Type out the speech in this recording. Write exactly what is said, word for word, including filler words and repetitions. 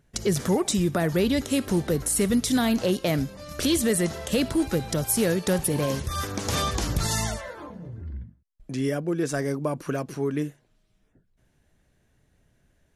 Is brought to you by Radio K Pulpit seven to nine a m. Please visit k pulpit dot co dot za. Ndiyabulisa ke kubaphulaphuli